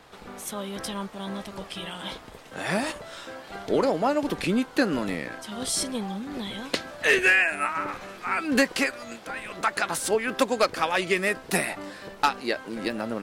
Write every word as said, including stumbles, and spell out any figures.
そういうチャランポランなとこ嫌い。え？俺お前のこと気に入ってんのに。調子に乗んなよ。えでな、なんで蹴るんだよ。だからそういうとこが可愛げねって。あ、いやいや、なんでも